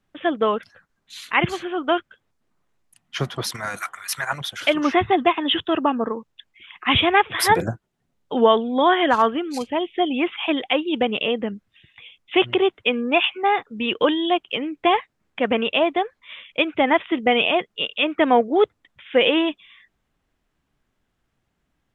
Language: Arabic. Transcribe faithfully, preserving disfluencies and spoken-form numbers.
مسلسل دارك. عارف مسلسل دارك؟ شفته بس ما لا سمعت عنه بس ما شفتوش. المسلسل ده انا شفته اربع مرات عشان اقسم افهم. بالله. والله العظيم مسلسل يسحل اي بني ادم. مم. فكرة ان احنا بيقولك انت كبني ادم، انت نفس البني ادم، انت موجود في ايه،